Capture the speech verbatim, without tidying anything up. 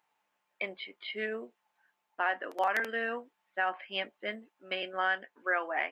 into two by the Waterloo-Southampton Main Line railway.